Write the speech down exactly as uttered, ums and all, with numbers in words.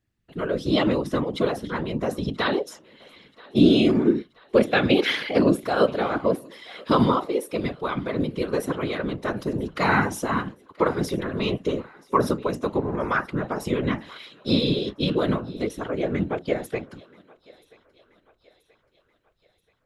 tecnología, me gustan mucho las herramientas digitales y pues también he buscado trabajos home office que me puedan permitir desarrollarme tanto en mi casa, profesionalmente, por supuesto como mamá que me apasiona y, y bueno, desarrollarme en cualquier aspecto.